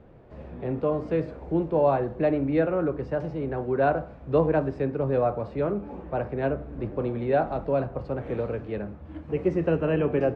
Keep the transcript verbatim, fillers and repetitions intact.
Entonces, junto al Plan Invierno, lo que se hace es inaugurar dos grandes centros de evacuación para generar disponibilidad a todas las personas que lo requieran. ¿De qué se tratará el operativo?